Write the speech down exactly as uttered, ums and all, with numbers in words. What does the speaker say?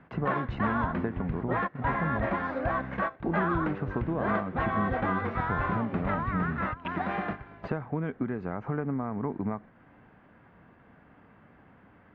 페스티벌이 진행이 안 될 정도로 사실 뭐 또 들으셨어도 아마 기분이 좋으셨을 것 같긴 한데요. 음. 자, 오늘 의뢰자 설레는 마음으로 음악